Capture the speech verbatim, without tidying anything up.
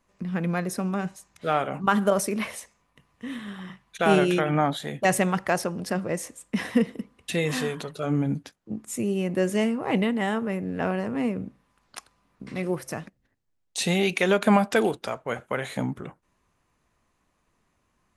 Los animales son más, Claro, más dóciles claro, claro, y no, sí. te hacen más caso muchas veces. Sí, sí, totalmente. Sí, entonces, bueno, nada, me- la verdad me, me gusta. Sí, ¿y qué es lo que más te gusta? Pues, por ejemplo.